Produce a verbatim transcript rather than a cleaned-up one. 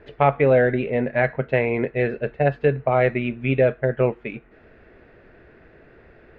Its popularity in Aquitaine is attested by the Vita per Dolfi.